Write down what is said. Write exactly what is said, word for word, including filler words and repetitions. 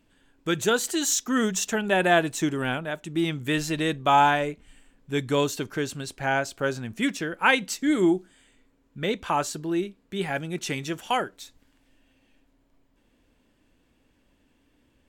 But just as Scrooge turned that attitude around after being visited by the ghost of Christmas past, present, and future, I too may possibly be having a change of heart.